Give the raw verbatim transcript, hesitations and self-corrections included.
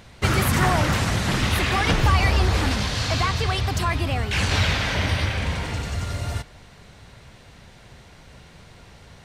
Been destroyed. Supporting fire incoming. Evacuate the target area.